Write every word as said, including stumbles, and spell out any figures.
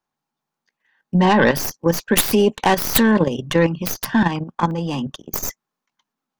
Maris was perceived as surly during his time on the Yankees.